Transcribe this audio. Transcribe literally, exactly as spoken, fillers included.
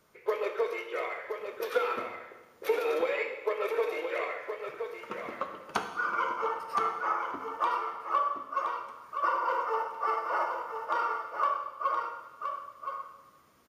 From the cookie jar. From the cookie jar. Move away from the cookie jar. From the cookie jar.